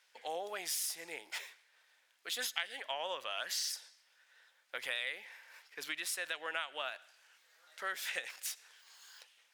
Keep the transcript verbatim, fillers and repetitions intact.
always sinning, which is, I think, all of us, okay? Because we just said that we're not what? Perfect.